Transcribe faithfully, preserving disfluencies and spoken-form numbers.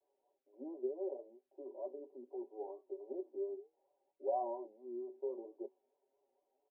give in to other people's wants and wishes while you sort of get